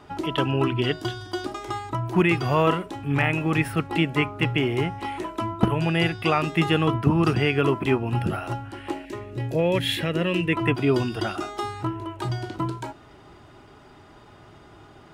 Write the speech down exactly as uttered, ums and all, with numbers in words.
এটা মূল gate. কুড়িঘর mango রিসোর্টটি দেখতে পেয়ে ভ্রমণের ক্লান্তি যেন দূর হয়ে গেল প্রিয় বন্ধুরা। অসাধারণ দেখতে প্রিয় বন্ধুরা।